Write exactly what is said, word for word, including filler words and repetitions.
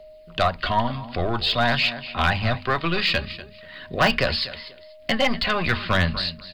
dot com forward slash I Have Revolution. Like us, and then tell your friends.